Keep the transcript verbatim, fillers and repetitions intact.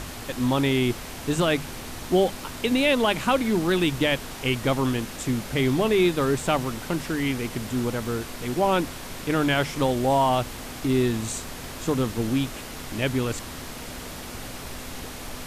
get money is like, well, in the end, like, how do you really get a government to pay money? They're a sovereign country. They can do whatever they want. International law is sort of a weak, nebulous